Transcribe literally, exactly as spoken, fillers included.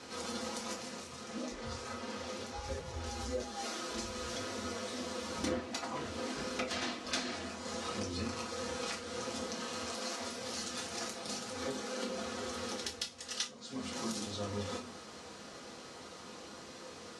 Not so much pointed as I would.